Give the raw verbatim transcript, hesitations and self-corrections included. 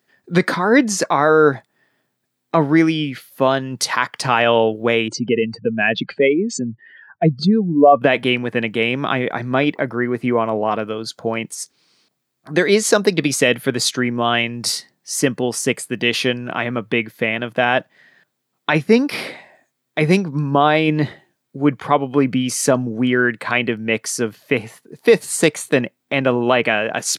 The cards are a really fun, tactile way to get into the Magic phase, and I do love that game within a game. I, I might agree with you on a lot of those points. There is something to be said for the streamlined, simple sixth edition. I am a big fan of that. I think, I think mine would probably be some weird kind of mix of fifth, fifth, sixth, and and a, like a, a